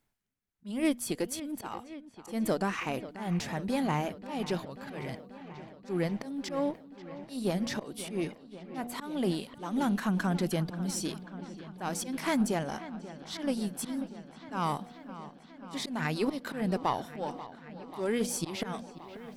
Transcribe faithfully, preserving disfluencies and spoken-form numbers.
明日起个清早，先走到海岸船边来拜这伙客人。主人登舟，一眼瞅去，那舱里啷啷抗抗这件东西，早先看见了，吃了一惊，道：“这是哪一位客人的宝货？昨日席上